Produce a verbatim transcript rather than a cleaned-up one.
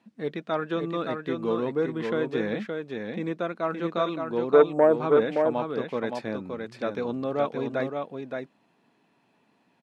এটি তার জন্য একটি গৌরবের বিষয় যে তিনি তার কার্যকাল গৌরবময়ভাবে সমাপ্ত করেছেন, যাতে অন্যরা ওই দায়িত্ব